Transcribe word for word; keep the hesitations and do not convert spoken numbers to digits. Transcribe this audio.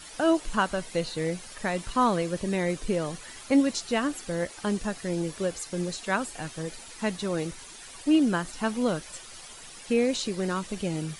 "Oh, Papa Fisher!" cried Polly with a merry peal, in which Jasper, unpuckering his lips from the Strauss effort, had joined. "We must have looked." Here she went off again,